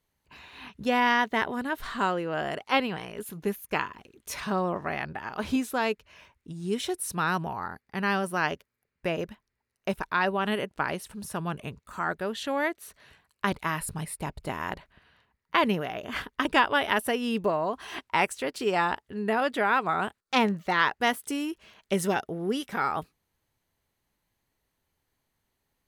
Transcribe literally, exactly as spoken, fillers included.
Yeah, that one of Hollywood. Anyways, this guy, total rando. He's like, "You should smile more." And I was like, "Babe, if I wanted advice from someone in cargo shorts, I'd ask my stepdad." Anyway, I got my acai bowl, extra chia, no drama. And that, bestie, is what we call